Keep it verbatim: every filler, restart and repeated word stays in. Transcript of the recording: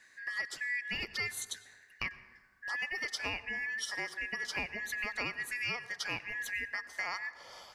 But not just I'm over the chat rooms, talking over the chat rooms, I'm not always in the chat rooms, we back then.